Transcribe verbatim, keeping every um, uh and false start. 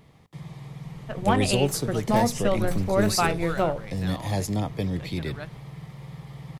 One the results of the test were inconclusive, and it has not been repeated.